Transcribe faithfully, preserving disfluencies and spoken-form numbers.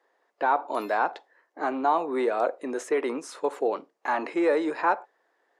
Tap on that, and now we are in the settings for phone, and here you have